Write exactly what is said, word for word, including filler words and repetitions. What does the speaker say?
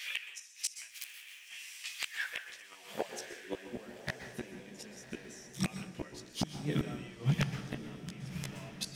Everything is just this other person.